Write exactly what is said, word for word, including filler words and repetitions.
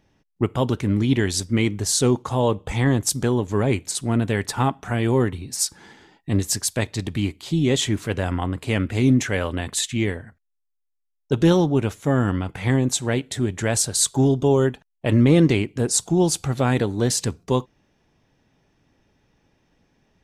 Republican leaders have made the so-called Parents' Bill of Rights one of their top priorities, and it's expected to be a key issue for them on the campaign trail next year. The bill would affirm a parent's right to address a school board and mandate that schools provide a list of books